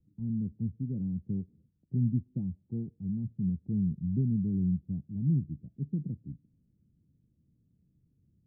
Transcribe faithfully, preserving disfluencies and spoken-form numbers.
hanno considerato con distacco, al massimo con benevolenza, la musica e soprattutto